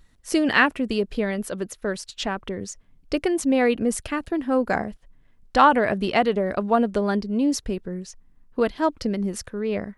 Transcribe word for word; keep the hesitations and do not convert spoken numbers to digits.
Soon after the appearance of its first chapters, Dickens married Miss Catherine Hogarth, daughter of the editor of one of the London newspapers, who had helped him in his career.